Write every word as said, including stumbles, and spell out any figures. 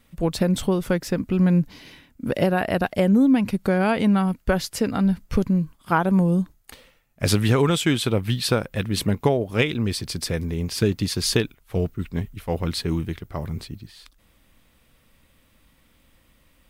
bruge tandtråd for eksempel, men er der, er der andet, man kan gøre, end at børste tænderne på den rette måde? Altså, vi har undersøgelser, der viser, at hvis man går regelmæssigt til tandlægen, så er de sig selv forebyggende i forhold til at udvikle parodontitis.